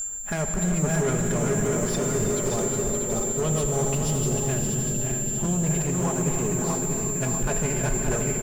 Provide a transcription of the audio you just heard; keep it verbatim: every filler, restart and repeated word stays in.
Happening in the road, daughter, said his wife, once more kissing his hand, holding it in one of his, and patting it at the